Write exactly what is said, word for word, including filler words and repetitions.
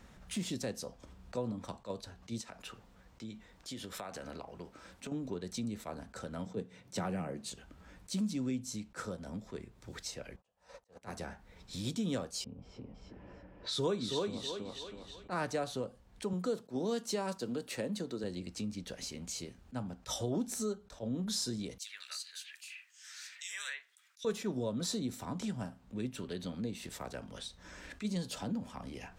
继续在走高能耗、高产、低产出、低技术发展的老路，中国的经济发展可能会戛然而止，经济危机可能会不期而至，这个大家一定要清醒。所以说，大家说整个国家、整个全球都在这个经济转型期，那么投资同时也进入了这个时区。因为过去我们是以房地产为主的这种内需发展模式，毕竟是传统行业，